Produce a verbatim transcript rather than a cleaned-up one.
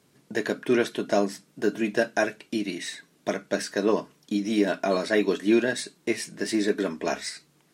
De captures totals de truita arc iris per pescador i dia a les aigües lliures és de sis exemplars.